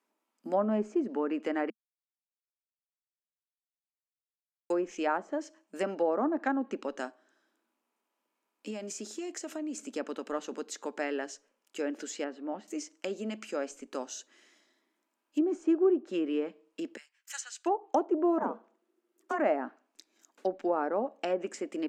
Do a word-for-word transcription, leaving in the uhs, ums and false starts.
Μόνο εσείς μπορείτε να ρίξετε βοήθειά σας, δεν μπορώ να κάνω τίποτα. Η ανησυχία εξαφανίστηκε από το πρόσωπο της κοπέλας και ο ενθουσιασμός της έγινε πιο αισθητός. «Είμαι σίγουρη, κύριε», είπε. «Θα σας πω ό,τι μπορώ». «Ωραία». Ο Πουαρό έδειξε την